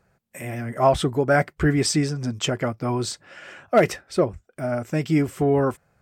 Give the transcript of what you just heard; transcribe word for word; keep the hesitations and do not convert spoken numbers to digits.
And also go back previous seasons and check out those. All right. So uh, thank you for